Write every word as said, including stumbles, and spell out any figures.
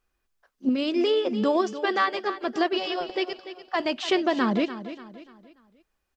Mainly दोस्त बनाने का मतलब यही होता है कि तुम कनेक्शन बना रहे हो।